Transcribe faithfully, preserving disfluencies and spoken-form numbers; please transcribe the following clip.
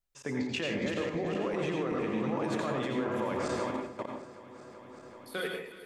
things change. But what, what is your opinion? What is kind of your advice? So